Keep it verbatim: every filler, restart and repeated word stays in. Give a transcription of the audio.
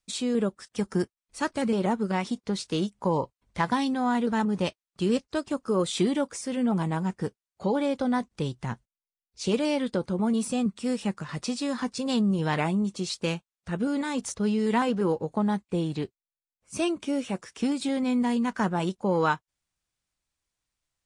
収録曲、サタデーラブがヒットして以降、互いのアルバムでデュエット曲を収録するのが長く、恒例となっていた。シェレールと共にせんきゅうひゃくはちじゅうはちねんには来日して、タブーナイツというライブを行っている。せんきゅうひゃくきゅうじゅうねんだいなかば以降は、